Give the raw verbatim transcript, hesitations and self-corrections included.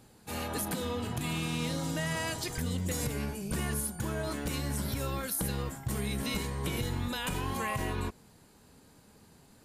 It's gonna be a magical day. This world is yours, so breathe it in, my friend.